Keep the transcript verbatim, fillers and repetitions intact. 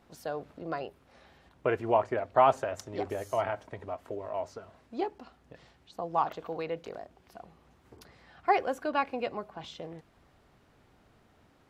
So you might. But if you walk through that process, then you'd yes. be like, oh, I have to think about four also. Yep. Yeah. There's a logical way to do it. So, all right, let's go back and get more questions.